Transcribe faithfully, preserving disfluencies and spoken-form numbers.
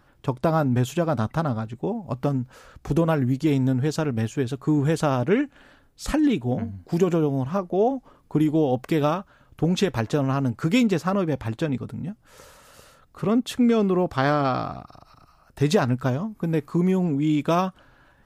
적당한 매수자가 나타나가지고 어떤 부도날 위기에 있는 회사를 매수해서 그 회사를 살리고 음. 구조조정을 하고 그리고 업계가 동시에 발전을 하는 그게 이제 산업의 발전이거든요. 그런 측면으로 봐야 되지 않을까요? 근데 금융위가